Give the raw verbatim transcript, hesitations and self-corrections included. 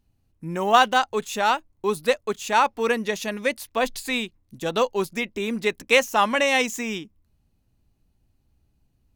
Noah ਦਾ ਉਤਸ਼ਾਹ ਉਸ ਦੇ ਉਤਸ਼ਾਹਪੂਰਨ ਜਸ਼ਨ ਵਿੱਚ ਸਪੱਸ਼ਟ ਸੀ ਜਦੋਂ ਉਸ ਦੀ ਟੀਮ ਜਿੱਤ ਕੇ ਸਾਹਮਣੇ ਆਈ ਸੀ।